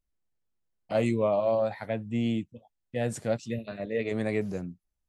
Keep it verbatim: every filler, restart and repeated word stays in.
ايوه اه الحاجات دي فيها ذكريات ليها ليها جميله جدا.